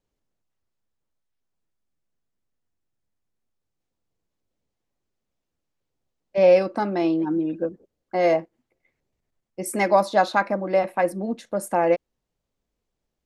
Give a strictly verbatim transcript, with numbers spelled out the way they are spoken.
É, eu também, amiga. É, esse negócio de achar que a mulher faz múltiplas tarefas.